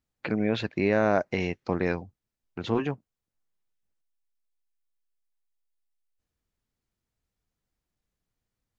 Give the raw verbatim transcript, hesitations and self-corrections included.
que el mío sería eh, Toledo. ¿El suyo?